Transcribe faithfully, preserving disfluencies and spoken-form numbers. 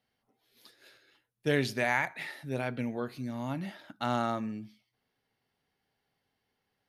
There's that, that I've been working on. Um